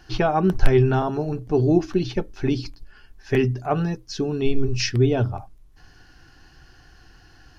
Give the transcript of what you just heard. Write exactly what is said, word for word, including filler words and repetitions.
Anteilnahme und beruflicher Pflicht fällt Anne zunehmend schwerer.